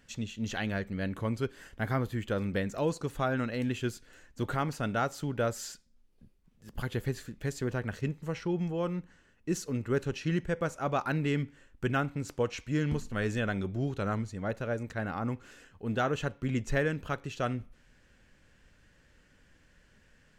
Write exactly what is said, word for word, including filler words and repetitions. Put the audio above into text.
nicht, nicht eingehalten werden konnte. Dann kam natürlich, da sind Bands ausgefallen und ähnliches. So kam es dann dazu, dass praktisch der Festivaltag nach hinten verschoben worden ist und Red Hot Chili Peppers aber an dem benannten Spot spielen mussten, weil die sind ja dann gebucht, danach müssen die weiterreisen, keine Ahnung. Und dadurch hat Billy Talent praktisch dann